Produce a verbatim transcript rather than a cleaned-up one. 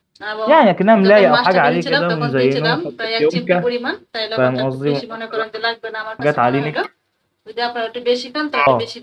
يعني كنا ملاقي او حاجه عليه كده ومزينه فاهم قصدي؟ جت عليه যদি আপনারা একটু বেশি খান তাহলে বেশি